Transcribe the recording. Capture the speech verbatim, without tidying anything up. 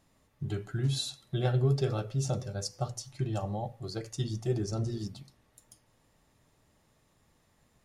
De plus, l'ergothérapie s'intéresse particulièrement aux activités des individus.